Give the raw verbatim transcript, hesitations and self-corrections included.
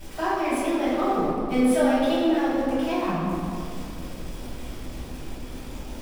Father's ill at home, and so I came out with the cab.